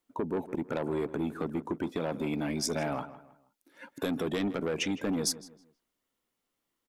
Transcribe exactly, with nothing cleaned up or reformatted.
ako Boh pripravuje príchod vykupiteľa v dejinách Izraela. V tento deň prvé čítanie z